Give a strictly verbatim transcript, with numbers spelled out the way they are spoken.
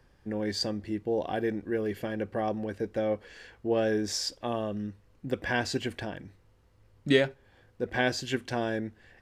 annoys some people. I didn't really find a problem with it though, was um, the passage of time. Yeah. The passage of time